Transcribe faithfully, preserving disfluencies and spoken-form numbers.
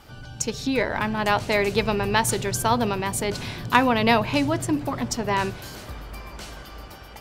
to hear. I'm not out there to give them a message or sell them a message. I want to know, hey, what's important to them?